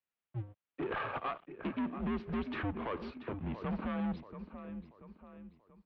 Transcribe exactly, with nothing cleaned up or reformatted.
Uh, there's, there's two parts of me. Sometimes, sometimes, sometimes, sometimes.